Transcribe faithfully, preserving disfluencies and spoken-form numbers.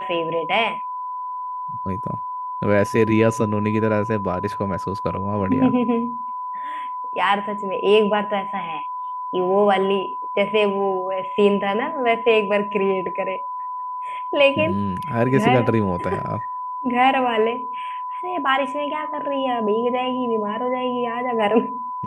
Favourite है। वही तो। वैसे रिया सनोनी की तरह से बारिश को महसूस करूंगा, बढ़िया। यार सच में एक बार तो ऐसा है कि वो वाली, जैसे वो सीन था ना, वैसे एक बार क्रिएट करे। लेकिन हम्म हर किसी का घर ड्रीम होता है यार। घर वाले, अरे बारिश में क्या कर रही है, भीग जाएगी, बीमार हो जाएगी, आ जा घर में।